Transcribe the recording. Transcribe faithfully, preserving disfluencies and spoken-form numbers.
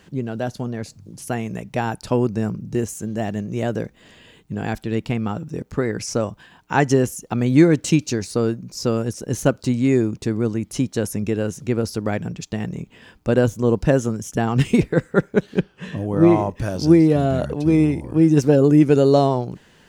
You know, that's when they're saying that God told them this and that and the other, you know, after they came out of their prayers. So I just, I mean, you're a teacher, so so it's it's up to you to really teach us and get us give us the right understanding. But us little peasants down here, oh, we're we, all peasants. We uh we we just better leave it alone.